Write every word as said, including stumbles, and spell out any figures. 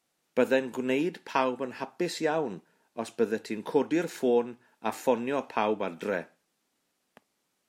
Byddai'n gwneud pawb yn hapus iawn os byddet ti'n codi'r ffôn a ffonio pawb adre.